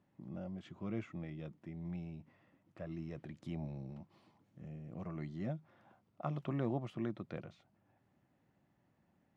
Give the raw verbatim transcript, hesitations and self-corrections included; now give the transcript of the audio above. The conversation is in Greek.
να με συγχωρέσουν για τη μη καλή ιατρική μου ε, ορολογία, αλλά το λέω εγώ όπως το λέει το τέρας.